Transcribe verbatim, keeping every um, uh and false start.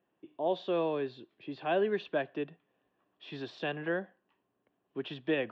also is she's highly respected. She's a senator, which is big.